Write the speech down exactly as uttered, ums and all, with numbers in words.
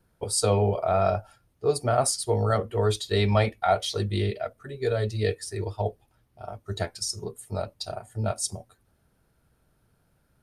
So uh, those masks, when we're outdoors today, might actually be a pretty good idea because they will help uh, protect us a little from that uh, from that smoke.